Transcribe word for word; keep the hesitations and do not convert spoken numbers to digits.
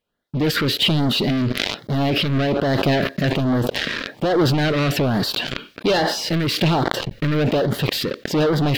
this was changed, and, and I came right back at, at them with, that was not authorized. Yes. And they stopped, and they went back and fixed it. So that was my